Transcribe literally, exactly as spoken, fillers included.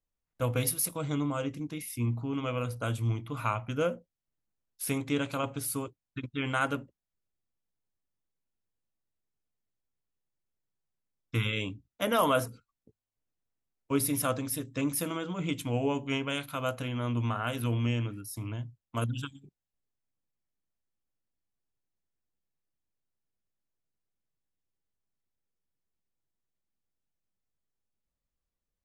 Então pense você correndo uma hora e trinta e cinco numa velocidade muito rápida, sem ter aquela pessoa, sem ter nada. Tem. É, não, mas o essencial tem que ser, tem que ser no mesmo ritmo. Ou alguém vai acabar treinando mais ou menos, assim, né? Mas eu já...